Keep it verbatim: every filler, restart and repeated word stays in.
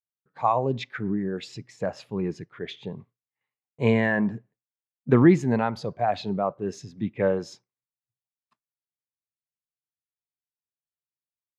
college career successfully as a Christian. And the reason that I'm so passionate about this is because